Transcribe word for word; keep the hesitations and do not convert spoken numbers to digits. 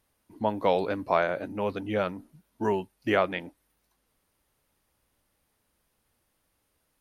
Mongol Empire and northern Yuan ruled Liaoning.